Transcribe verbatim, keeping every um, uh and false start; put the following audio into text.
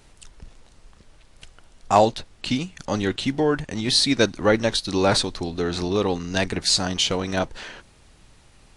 Alt key on your keyboard, and you see that right next to the lasso tool there's a little negative sign showing up.